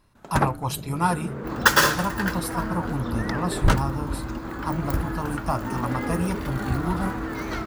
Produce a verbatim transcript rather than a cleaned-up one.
En el qüestionari caldrà contestar preguntes relacionades amb la totalitat de la matèria continguda